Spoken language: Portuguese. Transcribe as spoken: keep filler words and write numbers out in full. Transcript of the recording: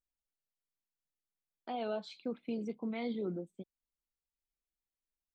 É, eu acho que o físico me ajuda, assim.